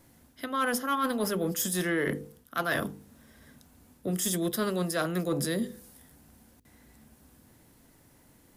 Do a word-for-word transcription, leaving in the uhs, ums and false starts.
해마를 사랑하는 것을 멈추지를 않아요. 멈추지 못하는 건지 않는 건지.